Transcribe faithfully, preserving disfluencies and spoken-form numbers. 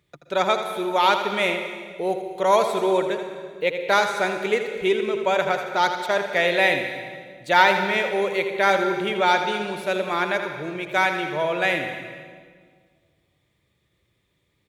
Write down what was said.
सत्रहक शुरुआतमे ओ क्रॉसरोड, एकटा सङ्कलित फिल्म पर हस्ताक्षर कयलनि जाहिमे ओ एकटा रूढ़िवादी मुसलमानक भूमिका निभओलनि।